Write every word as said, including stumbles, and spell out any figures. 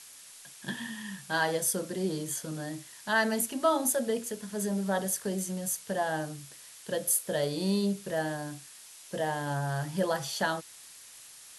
Ai, é sobre isso, né. Ai, mas que bom saber que você tá fazendo várias coisinhas pra pra distrair, pra pra relaxar